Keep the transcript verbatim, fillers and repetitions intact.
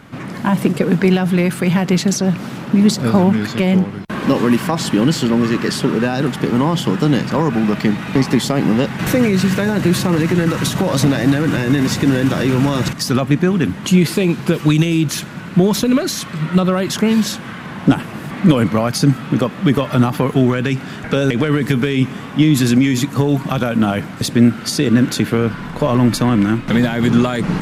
I think it would be lovely if we had it as a music as hall a music again. Hall. Not really fussed, to be honest, as long as it gets sorted out. It looks a bit of an eyesore, doesn't it? It's horrible looking. Please do something with it. The thing is, if they don't do something, they're going to end up with squatters and that in there, aren't they? And then it's going to end up even worse. It's a lovely building. Do you think that we need more cinemas? Another eight screens? No. Not in Brighton. We've got, we've got enough already. But whether it could be used as a music hall, I don't know. It's been sitting empty for quite a long time now. I mean, I would like